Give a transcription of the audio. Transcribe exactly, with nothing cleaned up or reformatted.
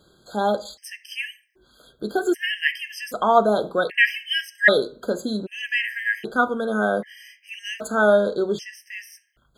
catch to kill because it's like he was just all that great. Now, he was great because he motivated her, he complimented her, he loved her. It was just this